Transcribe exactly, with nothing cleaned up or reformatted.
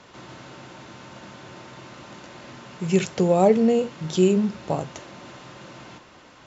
виртуальный геймпад